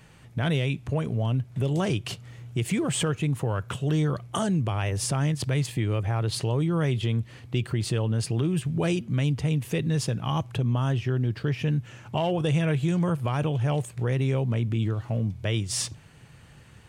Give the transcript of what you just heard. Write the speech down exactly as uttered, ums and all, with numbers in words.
ninety-eight point one The Lake. If you are searching for a clear, unbiased, science-based view of how to slow your aging, decrease illness, lose weight, maintain fitness, and optimize your nutrition, all with a hint of humor, Vital Health Radio may be your home base.